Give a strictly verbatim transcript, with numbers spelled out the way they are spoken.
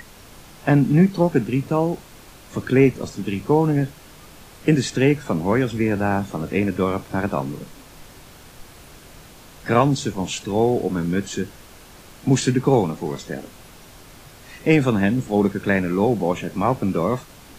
En nu trok het drietal, verkleed als de drie koningen, in de streek van Hoyerswerda van het ene dorp naar het andere. Kransen van stro om hun mutsen moesten de kronen voorstellen. Een van hen, vrolijke kleine Lobosch uit Maukendorf,